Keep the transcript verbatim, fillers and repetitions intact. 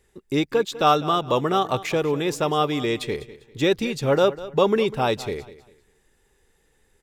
એક જ તાલમાં બમણા અક્ષરોને સમાવી લે છે, જેથી ઝડપ બમણી થાય છે.